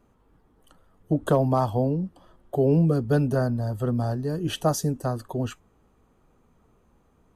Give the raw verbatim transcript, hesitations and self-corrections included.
O cão marrom com uma bandana vermelha está sentado com as